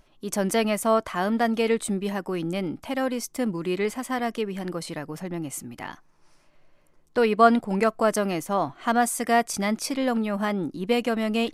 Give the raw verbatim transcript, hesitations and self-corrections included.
이 전쟁에서 다음 단계를 준비하고 있는 테러리스트 무리를 사살하기 위한 것이라고 설명했습니다. 또 이번 공격 과정에서 하마스가 지난 칠 일 억류한 이백여 명의